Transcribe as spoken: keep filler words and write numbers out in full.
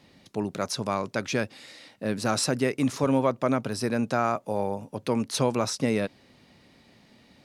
spolupracoval. Takže v zásadě informovat pana prezidenta o, o tom, co vlastně je.